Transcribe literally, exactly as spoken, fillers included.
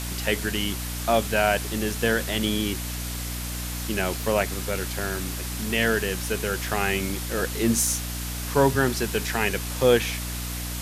integrity of that? And is there any, you know, for lack of a better term, like narratives that they're trying, or ins programs that they're trying to push